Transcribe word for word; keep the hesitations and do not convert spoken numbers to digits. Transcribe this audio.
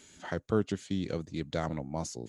hypertrophy of the abdominal muscles.